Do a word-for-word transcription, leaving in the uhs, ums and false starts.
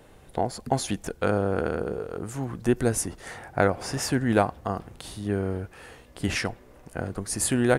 Ensuite, euh, vous déplacez. Alors, c'est celui-là hein, qui, euh, qui est chiant. Euh, donc, c'est celui-là